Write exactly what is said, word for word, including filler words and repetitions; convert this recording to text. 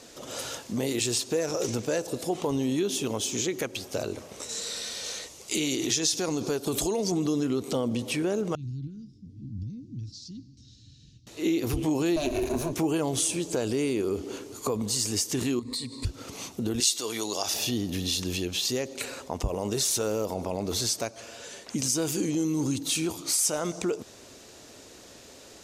Mais j'espère ne pas être trop ennuyeux sur un sujet capital. Et j'espère ne pas être trop long, vous me donnez le temps habituel. Bon, merci. Et vous pourrez, vous pourrez ensuite aller, euh, comme disent les stéréotypes de l'historiographie du dix-neuvième siècle, en parlant des sœurs, en parlant de Sestak, ils avaient une nourriture simple.